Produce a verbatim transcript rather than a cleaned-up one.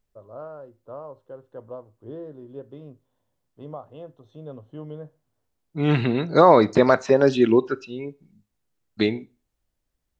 Tá lá e tal, os caras ficam bravos com ele, ele é bem, bem marrento, assim, né, no filme, né? Uhum. Não, e tem umas cenas de luta, assim, bem.